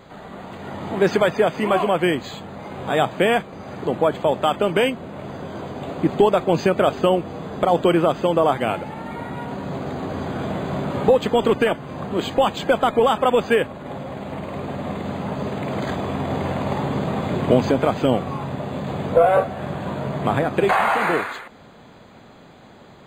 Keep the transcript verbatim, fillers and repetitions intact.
Vamos ver se vai ser assim mais uma vez. Aí a fé, não pode faltar também. E toda a concentração para autorização da largada. Bolt contra o tempo. No Esporte Espetacular para você. Concentração. Marreia três, Bolt.